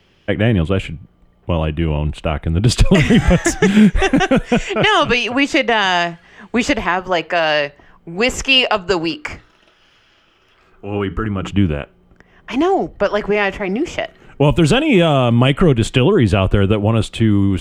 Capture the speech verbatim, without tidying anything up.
Jack Daniels, I should... Well, I do own stock in the distillery, but... No, but we should, uh, we should have, like, a whiskey of the week. Well, we pretty much do that. I know, but, like, we gotta try new shit. Well, if there's any uh, micro distilleries out there that want us to